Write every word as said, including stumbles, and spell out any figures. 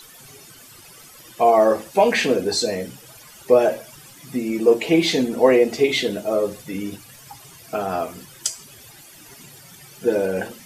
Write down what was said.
are functionally the same, but the location orientation of the um, the